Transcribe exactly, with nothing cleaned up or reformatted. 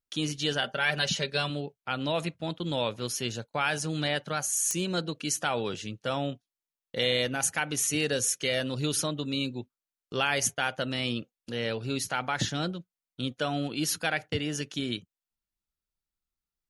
quinze dias atrás nós chegamos a nove vírgula nove, ou seja, quase um metro acima do que está hoje. Então, é, nas cabeceiras, que é no Rio São Domingo, lá está também, é, o rio está abaixando. Então, isso caracteriza que